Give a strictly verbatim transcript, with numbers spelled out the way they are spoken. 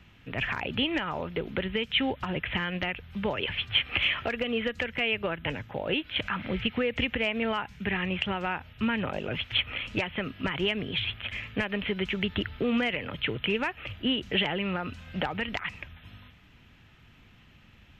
Der Hajdin, a ovde u Brzeću Aleksandar Bojović. Organizatorka je Gordana Kojić, a muziku je pripremila Branislava Manojlović. Ja sam Marija Mišić. Nadam se da ću biti umereno ćutljiva i želim vam dobar dan.